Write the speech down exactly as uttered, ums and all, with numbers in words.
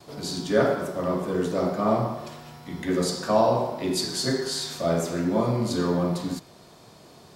This is Jeff with Hunt Outfitters dot com. You can give us a call, eight six six, five three one, zero one two three.